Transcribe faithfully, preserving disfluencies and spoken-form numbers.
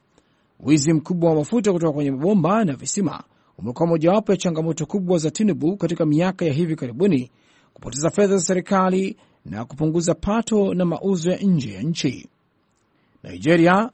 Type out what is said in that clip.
Wizi mkubwa wa mafuta kutoka kwenye mabomba na visima umekuwa mojawapo ya changamoto kubwa za Tinubu katika miaka ya hivi karibuni, kupoteza fedha za serikali na kupunguza pato na mauzo ya nje ya nchi. Nigeria